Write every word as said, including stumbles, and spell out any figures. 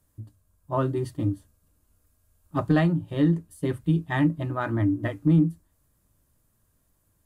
all these things. Applying health, safety and environment. That means